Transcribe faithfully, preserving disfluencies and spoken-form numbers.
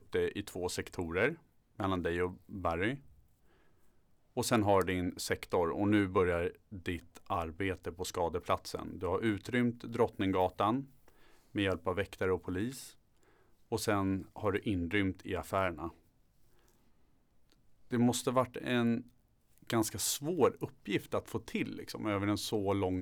i två sektorer mellan dig och Barry. Och sen har din sektor och nu börjar ditt arbete på skadeplatsen. Du har utrymt Drottninggatan med hjälp av väktare och polis. Och sen har du inrymt i affärerna. Det måste varit en ganska svår uppgift att få till liksom, över en så lång